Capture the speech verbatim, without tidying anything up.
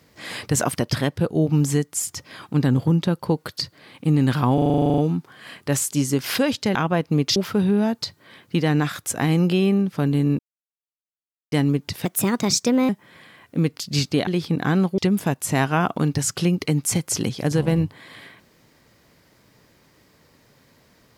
das auf der Treppe oben sitzt und dann runterguckt in den Raum, das diese fürchterlichen Arbeiten mit Stufe hört, die da nachts eingehen, von den dann mit verzerrter Stimme, mit die ehrlichen Anrufen, Stimmverzerrer, und das klingt entsetzlich. Also wenn